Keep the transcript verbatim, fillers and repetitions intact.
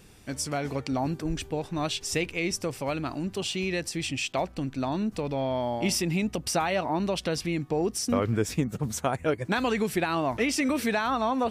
Jetzt, weil du gerade Land angesprochen hast, sehe ich da vor allem auch Unterschiede zwischen Stadt und Land? Oder ist es in Hinterbseier anders als wie in Bozen? Da ist das Hinterbseier. Nehmen wir die Guffidauer. Ist es in Guffidauer anders?